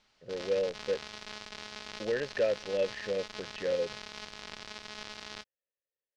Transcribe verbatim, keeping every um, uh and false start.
or will, but where does God's love show up for Job?